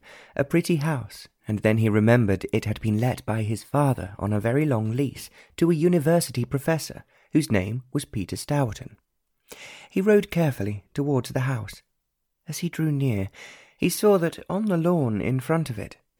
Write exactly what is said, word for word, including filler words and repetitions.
A pretty house, and then he remembered it had been let by his father on a very long lease to a university professor whose name was Peter Stourton. He rode carefully towards the house. As he drew near, he saw that on the lawn in front of it